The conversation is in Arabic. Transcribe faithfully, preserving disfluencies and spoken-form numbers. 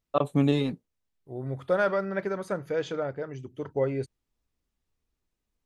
تعرف منين؟ ومقتنع بقى ان انا كده مثلا فاشل، انا كده مش دكتور كويس.